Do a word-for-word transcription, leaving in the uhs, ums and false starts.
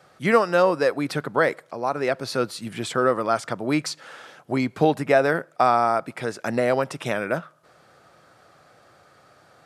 You don't know that we took a break. A lot of the episodes you've just heard over the last couple of weeks, we pulled together uh, because Anea went to Canada.